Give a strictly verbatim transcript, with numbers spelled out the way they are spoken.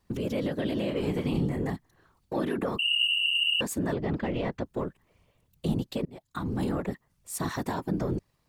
വിരലുകളിലെ വേദനയിൽ നിന്ന് ഒരു ഡോക്ടർ നൽകാൻ കഴിയാത്തപ്പോൾ എനിക്കെൻ്റെ അമ്മയോട് സഹതാപം തോന്നി.